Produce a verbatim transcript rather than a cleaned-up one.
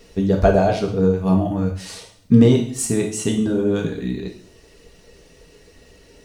Il n'y a pas d'âge, euh, vraiment. Euh, mais c'est, c'est une... Euh,